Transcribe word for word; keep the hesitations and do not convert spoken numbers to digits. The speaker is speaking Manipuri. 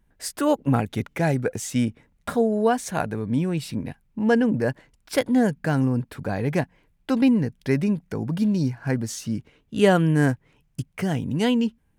ꯁ꯭ꯇꯣꯛ ꯃꯥꯔꯀꯦꯠ ꯀꯥꯏꯕ ꯑꯁꯤ ꯊꯧ-ꯋꯥ ꯁꯥꯗꯕ ꯃꯤꯑꯣꯏꯁꯤꯡꯅ ꯃꯅꯨꯡꯗ ꯆꯠꯅ-ꯀꯥꯡꯂꯣꯟ ꯊꯨꯒꯥꯏꯔꯒ ꯇꯨꯃꯤꯟꯅ ꯇ꯭ꯔꯦꯗꯤꯡ ꯇꯧꯕꯒꯤꯅꯤ ꯍꯥꯏꯕꯁꯤ ꯌꯥꯝꯅ ꯏꯀꯥꯏꯅꯤꯡꯉꯥꯏꯅꯤ ꯫